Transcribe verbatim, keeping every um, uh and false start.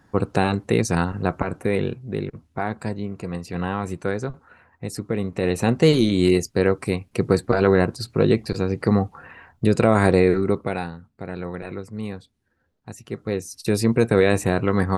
importante, o sea, la parte del, del packaging que mencionabas y todo eso es súper interesante y espero que, que pues pueda lograr tus proyectos, así como yo trabajaré duro para, para lograr los míos. Así que pues yo siempre te voy a desear lo mejor.